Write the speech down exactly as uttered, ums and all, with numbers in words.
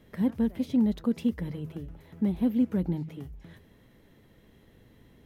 घर पर fishing net को ठीक कर रही थी। मैं हेवली प्रेग्नेंट थी।